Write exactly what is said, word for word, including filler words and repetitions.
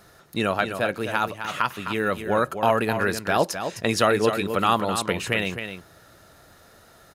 you know, hypothetically you know, have half a year of work already under his belt, and he's already looking phenomenal in spring training.